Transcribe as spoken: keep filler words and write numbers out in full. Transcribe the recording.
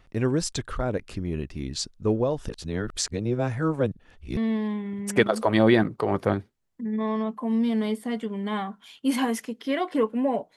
In aristocratic communities, the wealth is near Skinny Es que no has Mm, comido bien, como tal. no, no he comido, no he desayunado. ¿Y sabes qué quiero? Quiero como